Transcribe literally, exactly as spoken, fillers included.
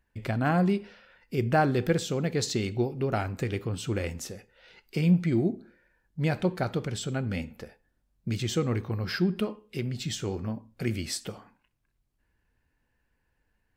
canali e dalle persone che seguo durante le consulenze. E in più mi ha toccato personalmente. Mi ci sono riconosciuto e mi ci sono rivisto.